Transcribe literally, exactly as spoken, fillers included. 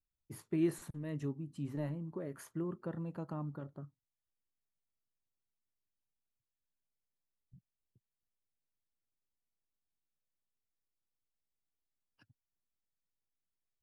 Space में जो भी चीजें हैं इनको एक्सप्लोर करने का काम करता।